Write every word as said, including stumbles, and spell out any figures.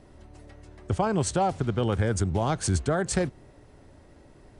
The final stop for the billet heads and blocks is Dart's Head